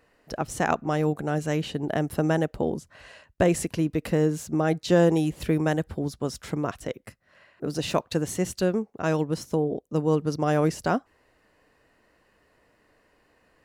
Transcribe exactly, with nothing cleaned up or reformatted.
I've set up my organisation um, for menopause, basically because my journey through menopause was traumatic. It was a shock to the system. I always thought the world was my oyster.